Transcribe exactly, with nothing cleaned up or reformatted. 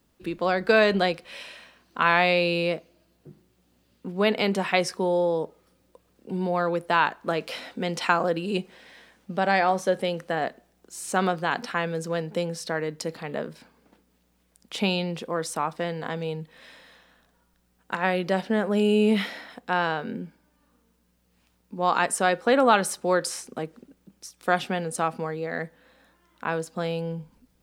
People are good. Like, I went into high school more with that, like, mentality. But I also think that some of that time is when things started to kind of change or soften. I mean, I definitely, um, well, I, so I played a lot of sports, like, freshman and sophomore year. I was playing